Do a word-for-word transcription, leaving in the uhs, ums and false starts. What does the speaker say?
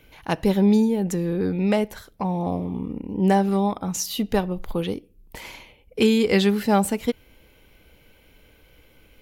a permis de mettre en avant un superbe projet. Et je vous fais un sacré